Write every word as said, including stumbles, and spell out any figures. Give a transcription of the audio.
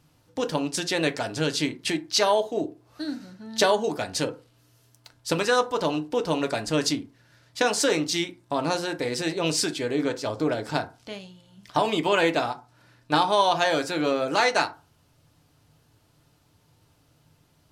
不同之间的感测器去交互，嗯、交互感测。什么叫做不同不同的感测器？像摄影机哦，它是等于是用视觉的一个角度来看。对。毫米波雷达，然后还有这个 LiDAR。